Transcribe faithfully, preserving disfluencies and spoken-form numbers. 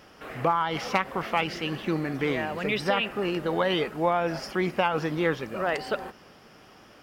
by sacrificing human beings. Yeah, when you're exactly saying, the way it was three thousand years ago. Right. So